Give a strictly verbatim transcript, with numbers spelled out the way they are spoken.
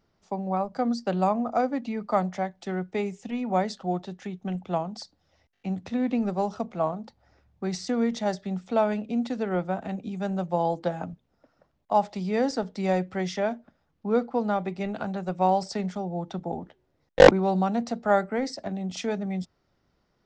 Fong welcomes the long overdue contract to repair three wastewater treatment plants, including the Wilge plant, where sewage has been flowing into the river and even the Vaal Dam. After years of D A pressure, work will now begin under the Vaal Central Water Board. We will monitor progress and ensure the municipality